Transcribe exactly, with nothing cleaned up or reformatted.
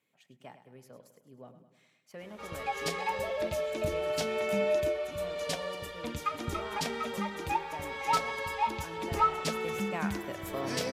actually get the results that you want. So in other words, you know, this gap that forms